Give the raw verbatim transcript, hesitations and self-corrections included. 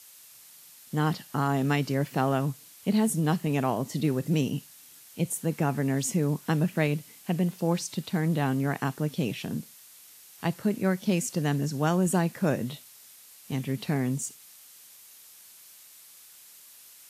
"Not I, my dear fellow. It has nothing at all to do with me. It's the governors who, I'm afraid, have been forced to turn down your application. I put your case to them as well as I could." Andrew turns.